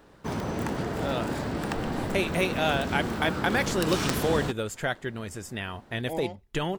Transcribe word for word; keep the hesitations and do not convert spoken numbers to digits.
Hey, hey, uh, I'm, I'm, I'm actually looking forward to those tractor noises now, and if uh-huh. they don't